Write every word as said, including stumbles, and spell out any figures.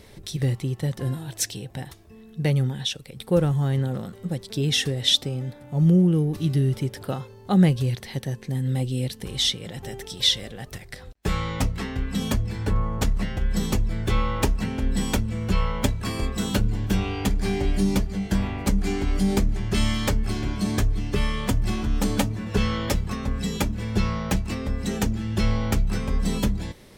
Kivetített önarcképe. Benyomások egy kora hajnalon, vagy késő estén, a múló időtitka, a megérthetetlen megértésére tett kísérletek.